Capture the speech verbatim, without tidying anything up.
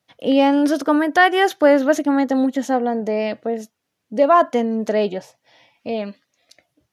Y en sus comentarios, pues básicamente muchos hablan de, pues, debaten entre ellos. Eh,